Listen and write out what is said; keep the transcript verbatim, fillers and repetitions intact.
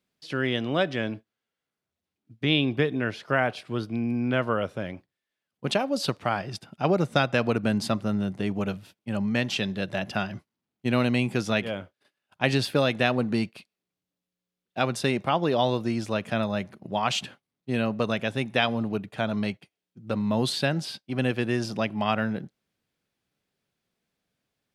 history and legend, being bitten or scratched was never a thing. Which I was surprised. I would have thought that would have been something that they would have, you know, mentioned at that time. You know what I mean? Because like, yeah. I just feel like that would be, I would say probably all of these like kind of like washed, you know, but like I think that one would kind of make the most sense, even if it is like modern